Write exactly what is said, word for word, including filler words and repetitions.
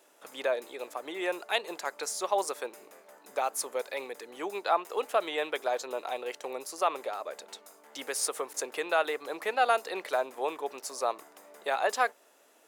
wieder in ihren Familien ein intaktes Zuhause finden. Dazu wird eng mit dem Jugendamt und familienbegleitenden Einrichtungen zusammengearbeitet. Die bis zu fünfzehn Kinder leben im Kinderland in kleinen Wohngruppen zusammen. Ihr Alltag